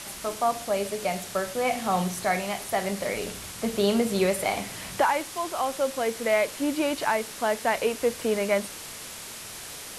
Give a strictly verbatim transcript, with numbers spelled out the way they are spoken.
Football plays against Berkeley at home starting at seven thirty. The theme is U S A. The Ice Bulls also play today at T G H Iceplex at eight fifteen against